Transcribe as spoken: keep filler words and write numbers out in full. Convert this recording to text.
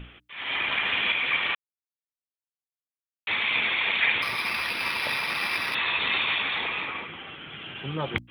존나